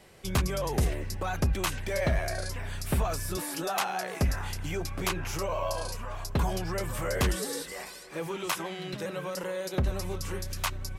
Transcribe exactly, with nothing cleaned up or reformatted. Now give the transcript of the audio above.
Yo, back to death, faz o slide e o pin drop com reverse. Evolução, tem nova regra, tem novo drip.